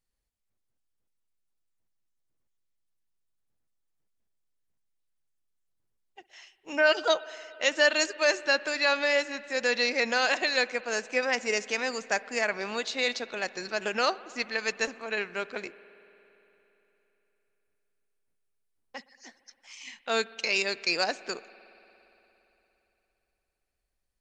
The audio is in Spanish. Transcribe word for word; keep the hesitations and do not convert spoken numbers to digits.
No, esa respuesta tuya me decepcionó. Yo dije, no, lo que pasa es que me va a decir es que me gusta cuidarme mucho y el chocolate es malo. No, simplemente es por el brócoli. Ok, ok, vas tú.